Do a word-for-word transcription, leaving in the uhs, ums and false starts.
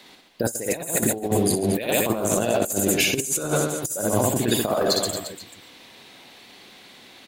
Dass der erstgeborene Sohn wertvoller sei als seine Geschwister, ist eine hoffentlich veraltete.